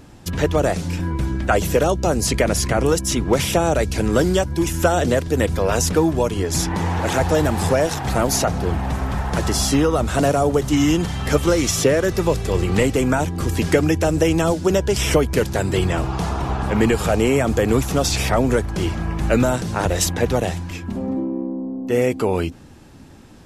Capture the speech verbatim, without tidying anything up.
Pedwarec. Daeth i'r Alban sydd gan y Scarlett i wella ar ei canlyniad dwytha yn erbyn y Glasgow Warriors, y rhaglen am chwech pnawn Sadwrn. A dy Sul am hanner awr wedi un, cyfle i ser y dyfodol i wneud ei marc wrth i Gymru dan ddeunaw wynebu Lloegr dan ddeunaw. Ymunwch â ni am benwythnos llawn rygbi, yma ar S pedwar C. Deg oed.